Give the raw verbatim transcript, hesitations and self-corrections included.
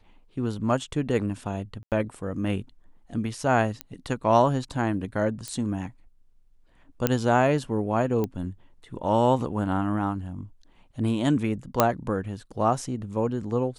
He was much too dignified to beg for a mate, and besides, it took all his time to guard the sumac. But his eyes were wide open to all that went on around him, and he envied the blackbird his glossy, devoted little